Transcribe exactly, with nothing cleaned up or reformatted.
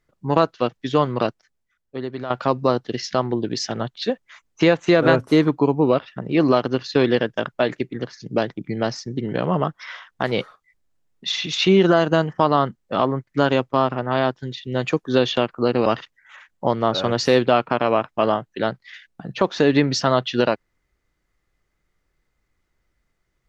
Murat var. Bizon Murat. Öyle bir lakabı vardır, İstanbullu bir sanatçı. Siyah Siyah Band Evet. diye bir grubu var. Hani yıllardır söyler eder. Belki bilirsin, belki bilmezsin, bilmiyorum ama hani şi- şiirlerden falan alıntılar yapar. Hani hayatın içinden çok güzel şarkıları var. Ondan sonra Evet. Sevda Kara var falan filan. Hani çok sevdiğim bir sanatçıdır.